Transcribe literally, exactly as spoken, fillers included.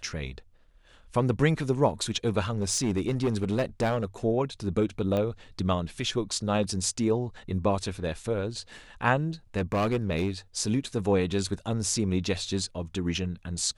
trade. From the brink of the rocks which overhung the sea, the Indians would let down a cord to the boat below, demand fishhooks, knives, and steel in barter for their furs, and, their bargain made, salute the voyagers with unseemly gestures of derision and scorn.